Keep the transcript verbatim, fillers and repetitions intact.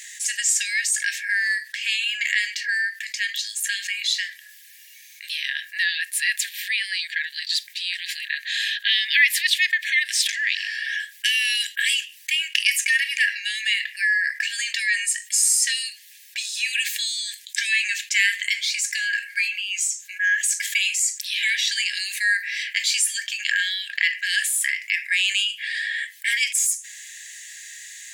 to the source of her pain and her potential salvation. Yeah, no, it's it's really incredibly, just beautifully done. Um, all right, so what's your favorite part of the story? Uh, I think it's got to be that moment where Colleen Doran's so beautiful drawing of death, and she's got Rainie's mask face partially over, and she's looking out at us, at, at Rainie, and it's